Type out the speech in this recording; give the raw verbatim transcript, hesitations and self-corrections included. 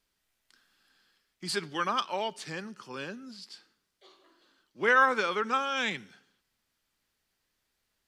He said, were not all ten cleansed? Where are the other nine?